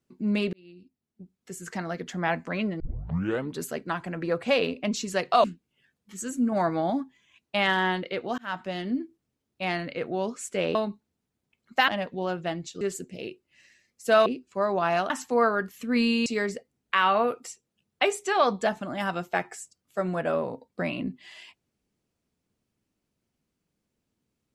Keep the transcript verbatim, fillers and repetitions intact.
maybe this is kind of like a traumatic brain and I'm just like not going to be okay. And she's like, oh, this is normal and it will happen and it will stay and it will eventually dissipate. So for a while, fast forward three years out, I still definitely have effects from widow brain.